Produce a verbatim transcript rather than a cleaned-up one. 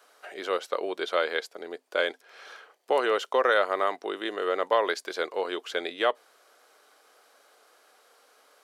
isoista uutisaiheista, nimittäin Pohjois-Koreahan ampui viime yönä ballistisen ohjuksen ja